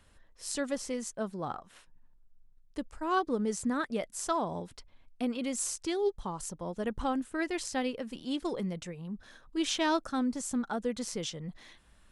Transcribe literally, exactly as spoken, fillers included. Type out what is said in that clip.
Services of love. The problem is not yet solved, and it is still possible that upon further study of the evil in the dream, we shall come to some other decision.